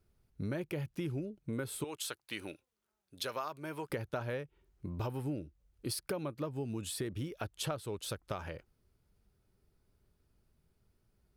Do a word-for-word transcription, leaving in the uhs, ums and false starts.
میں کہتی ہوں میں سوچ سکتی ہوں۔ جواب میں وہ کہتا ہے بھوووں، اس کا مطلب وہ مجھ سے بھی اچھا سوچ سکتا ہے۔